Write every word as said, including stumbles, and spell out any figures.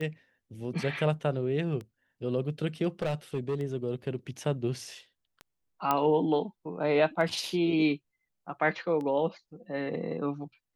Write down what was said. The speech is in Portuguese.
vou, já que ela tá no erro, eu logo troquei o prato. Falei, beleza, agora eu quero pizza doce. Ah, ô louco. Aí a parte, a parte que eu gosto, é, eu vou